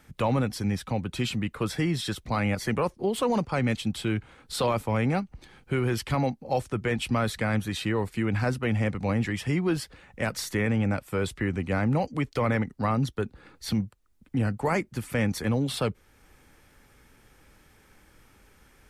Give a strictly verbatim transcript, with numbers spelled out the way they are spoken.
dominance in this competition because he's just playing outstanding. But I also want to pay mention to Sai Fainga, who has come off the bench most games this year, or a few, and has been hampered by injuries. He was outstanding in that first period of the game, not with dynamic runs, but some, you know, great defence and also